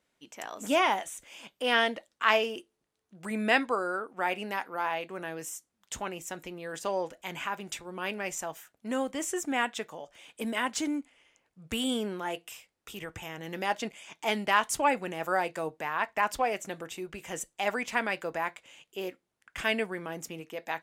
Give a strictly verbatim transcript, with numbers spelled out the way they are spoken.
details. Yes. And I remember riding that ride when I was twenty something years old and having to remind myself, no, this is magical. Imagine being like Peter Pan and imagine. And that's why whenever I go back, that's why it's number two, because every time I go back, it kind of reminds me to get back